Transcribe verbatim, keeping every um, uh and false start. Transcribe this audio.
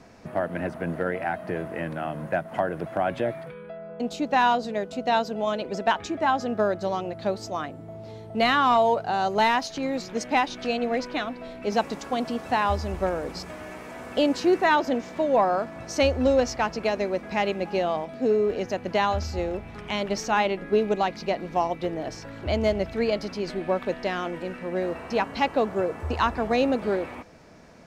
The department has been very active in um, that part of the project. In two thousand or two thousand one, it was about two thousand birds along the coastline. Now, uh, last year's, this past January's count is up to twenty thousand birds. In two thousand four, Saint Louis got together with Patty McGill, who is at the Dallas Zoo, and decided we would like to get involved in this. And then the three entities we work with down in Peru, the APECO group, the Acarema group,